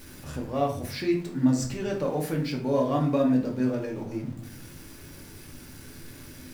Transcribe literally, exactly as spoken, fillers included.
החברה החופשית מזכיר את האופן שבו הרמב"ם מדבר על אלוהים.